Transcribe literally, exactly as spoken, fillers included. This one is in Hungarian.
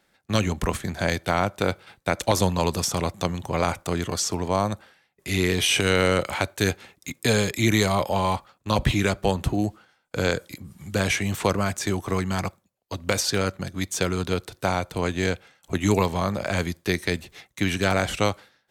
nagyon profin helytált, tehát azonnal odaszaladtam, amikor látta, hogy rosszul van, és hát írja a naphíre pont hu belső információkra, hogy már ott beszélt, meg viccelődött, tehát hogy, hogy jól van, elvitték egy kivizsgálásra,